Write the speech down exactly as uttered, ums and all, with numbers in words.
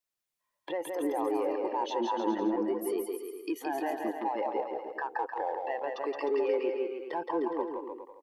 Predstavljao je u našoj narodnoj muzici izvanrednu pojavu kako po pevačkoj karijeri, tako i po